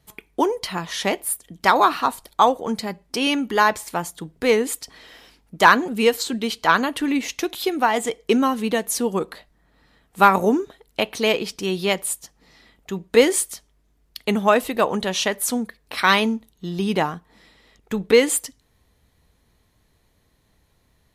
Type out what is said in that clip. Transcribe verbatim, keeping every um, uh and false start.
unterschätzt, dauerhaft auch unter dem bleibst, was du bist, dann wirfst du dich da natürlich stückchenweise immer wieder zurück. Warum, erkläre ich dir jetzt. Du bist in häufiger Unterschätzung kein Leader. Du bist